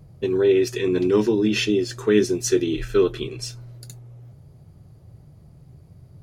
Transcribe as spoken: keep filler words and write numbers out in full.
and raised in the Novaliches, Quezon City, Philippines.